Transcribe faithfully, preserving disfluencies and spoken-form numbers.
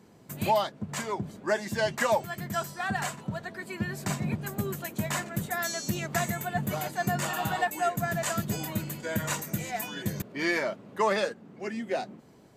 One, two, ready, set, go. Like a ghost setup with the critique of this get the moves like Jagger from trying to be a beggar, but I think it's a little bit of flow running, don't you think? Yeah. Yeah. Go ahead. What do you got?